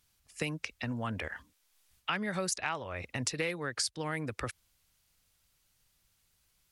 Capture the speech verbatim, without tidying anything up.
think, and wonder. I'm your host, Alloy, and today we're exploring the prof-